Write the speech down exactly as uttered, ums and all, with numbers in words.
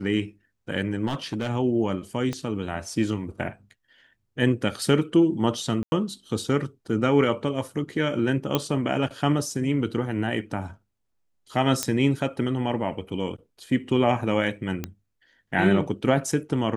ليه؟ لأن الماتش ده هو الفيصل بتاع السيزون بتاعك. انت خسرته ماتش سان داونز، خسرت دوري أبطال أفريقيا اللي انت أصلا بقالك خمس سنين بتروح النهائي بتاعها. خمس سنين خدت منهم أربع بطولات، في بطولة واحدة وقعت منك. يعني لو امم كنت رحت ست مرات